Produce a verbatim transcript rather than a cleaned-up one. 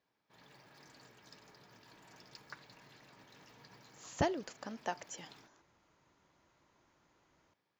салют вконтакте